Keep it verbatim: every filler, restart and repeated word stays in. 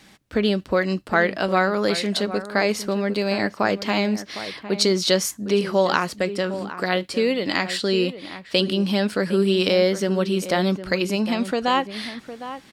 pretty important part of our relationship with Christ when we're doing our quiet times, which is just the whole aspect of gratitude and actually thanking him for who he is and what he's done and praising him for that.